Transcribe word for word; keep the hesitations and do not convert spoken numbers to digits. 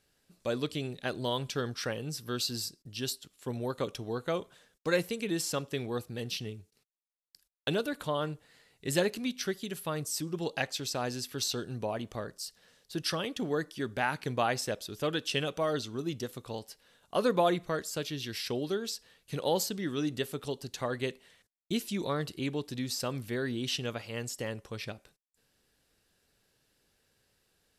by looking at long-term trends versus just from workout to workout, but I think it is something worth mentioning. Another con is that it can be tricky to find suitable exercises for certain body parts. So trying to work your back and biceps without a chin-up bar is really difficult. Other body parts such as your shoulders can also be really difficult to target if you aren't able to do some variation of a handstand push-up.